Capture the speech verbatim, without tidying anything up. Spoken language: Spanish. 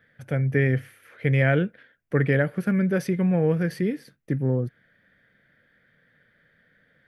bastante f- genial, porque era justamente así como vos decís, tipo,